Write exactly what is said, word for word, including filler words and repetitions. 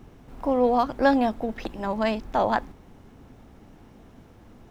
กูรู้ว่าเรื่องเนี้ยกูผิดนะเว้ยแต่ว่า